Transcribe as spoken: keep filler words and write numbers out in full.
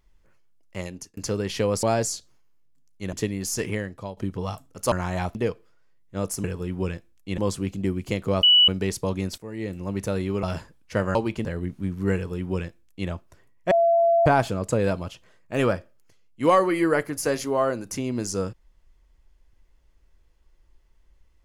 And until they show us wise, you know, continue to sit here and call people out. That's all I have to do. You know, it's admittedly wouldn't. You know, most we can do, we can't go out and win baseball games for you. And let me tell you what, uh, Trevor, all we can there, we, we really wouldn't, you know. Passion, I'll tell you that much. Anyway, you are what your record says you are, and the team is a